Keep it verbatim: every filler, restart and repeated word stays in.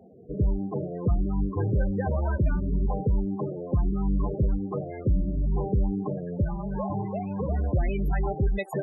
Makes a